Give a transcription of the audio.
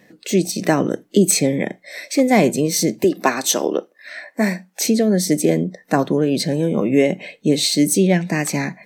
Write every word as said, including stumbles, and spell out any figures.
聚集到了一千人，现在已经是第八周了。那七周的时间导读了与陈永有约，也实际让大家